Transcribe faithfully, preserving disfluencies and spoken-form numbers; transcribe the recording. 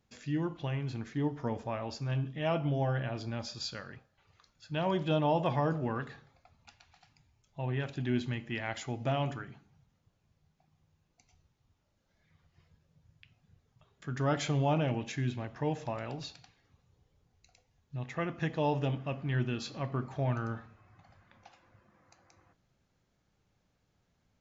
fewer planes and fewer profiles, and then add more as necessary. So now we've done all the hard work. All we have to do is make the actual boundary. For direction one, I will choose my profiles. And I'll try to pick all of them up near this upper corner